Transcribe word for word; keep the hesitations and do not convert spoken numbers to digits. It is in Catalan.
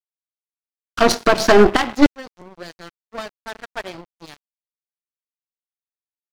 Els percentatges de grues als quals fa referència.